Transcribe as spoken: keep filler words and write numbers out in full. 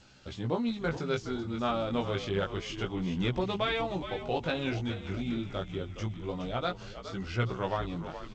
Właśnie, bo mi Mercedesy na nowe się jakoś szczególnie nie podobają, bo potężny grill, taki jak dziób glonojada, z tym żebrowaniem